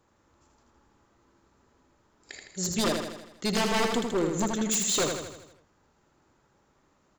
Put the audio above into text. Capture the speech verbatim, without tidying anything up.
сбер ты давай тупой выключи все